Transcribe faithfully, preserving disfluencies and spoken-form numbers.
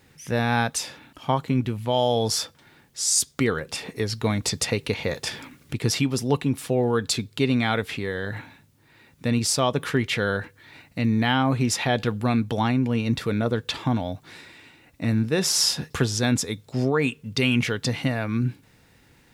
that Hawking Duvall's spirit is going to take a hit because he was looking forward to getting out of here. Then he saw the creature, and now he's had to run blindly into another tunnel. And this presents a great danger to him.